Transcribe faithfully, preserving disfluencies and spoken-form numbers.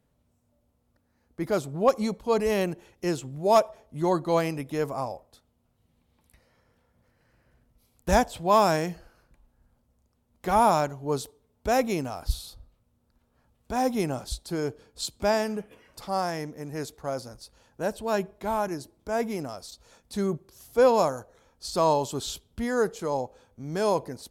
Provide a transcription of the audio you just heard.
Because what you put in is what you're going to give out. That's why God was begging us, begging us to spend time in His presence. That's why God is begging us to fill ourselves with spiritual milk and